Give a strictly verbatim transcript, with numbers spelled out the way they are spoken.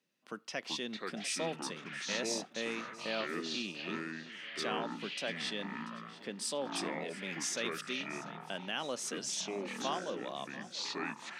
Protection Consulting, S A F E, Child Protection Consulting. It means safety, analysis, follow-up,